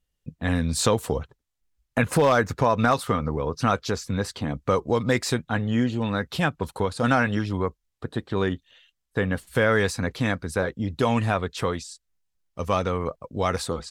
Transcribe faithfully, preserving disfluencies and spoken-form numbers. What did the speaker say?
and so forth. And fluoride's a problem elsewhere in the world. It's not just in this camp. But what makes it unusual in a camp, of course, or not unusual, but particularly say, nefarious in a camp, is that you don't have a choice of other water sources.